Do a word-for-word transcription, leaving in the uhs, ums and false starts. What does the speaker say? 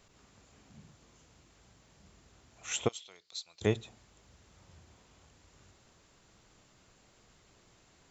Что стоит посмотреть?